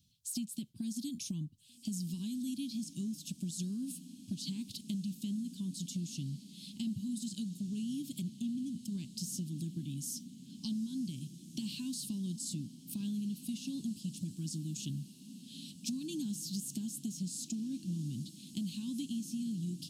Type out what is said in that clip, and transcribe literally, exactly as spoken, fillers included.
states that President Trump has violated his oath to preserve, protect, and defend the Constitution and poses a grave and imminent threat to civil liberties. On Monday, the House followed suit, filing an official impeachment resolution. Joining us to discuss this historic moment and how the A C L U